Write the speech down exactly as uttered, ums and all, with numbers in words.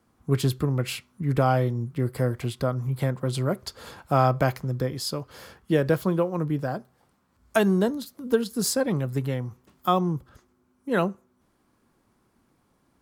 which is pretty much you die and your character's done. You can't resurrect uh, back in the day. So yeah, definitely don't want to be that. And then there's the setting of the game. Um, you know,